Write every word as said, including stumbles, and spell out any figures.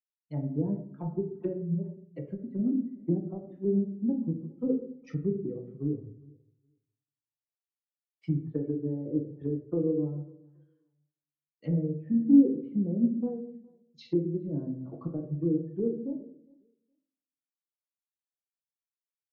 Yani diğer kahve türevinde E, tabii canım. Diğer kahve türevinin kokusu çöpe gidiyor, atılıyor. Filtrede de, espressoda da. Eee, çünkü içilmeye müsait. İçilebilir yani. O kadar ince öğütülüyor ki.